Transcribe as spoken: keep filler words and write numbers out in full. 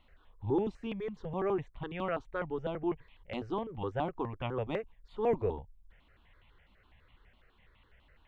হো চি মিন চহৰৰ স্থানীয় ৰাস্তাৰ বজাৰবোৰ এজন বজাৰ কৰোঁতাৰ বাবে স্বৰ্গ।